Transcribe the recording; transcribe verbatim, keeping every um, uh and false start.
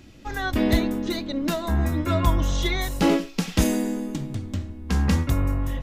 Ain't taking no, no shit.